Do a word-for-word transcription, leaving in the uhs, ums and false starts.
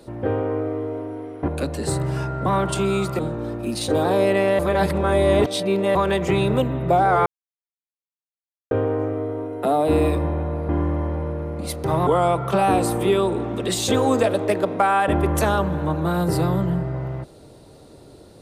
Got this small cheese down each night, and when I get my H D net on a dreaming about. Oh yeah, these palm world class view, but it's you that I think about every time when my mind's on it.